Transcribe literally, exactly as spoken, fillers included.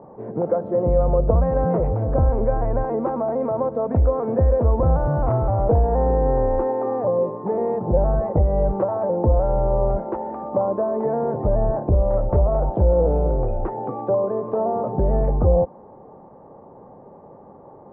昔には戻れない、考えないまま今も飛び込んでるのは Midnight in my world、 まだ夢の途中、一人飛び込む